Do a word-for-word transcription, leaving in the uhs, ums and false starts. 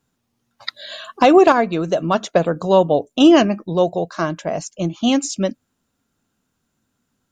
I would argue that much better global and local contrast enhancement